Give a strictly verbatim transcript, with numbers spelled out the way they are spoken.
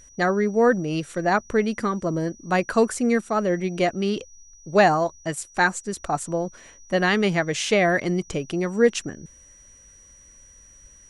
Now reward me for that pretty compliment by coaxing your father to get me well as fast as possible, that I may have a share in the taking of Richmond."